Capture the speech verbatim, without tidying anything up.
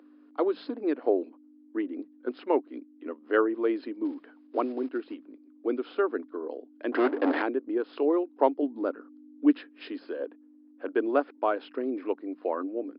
I was sitting at home, reading and smoking in a very lazy mood one winter's evening when the servant girl entered and handed me a soiled, crumpled letter, which, she said, had been left by a strange-looking foreign woman.